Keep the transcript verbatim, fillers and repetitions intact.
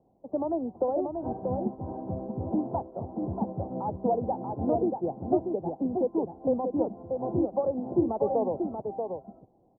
Ese momento, el momento es impacto, impacto, actualidad, actualidad, noticia, noticia, inquietud, emoción, emoción, por encima de todo, encima de todo.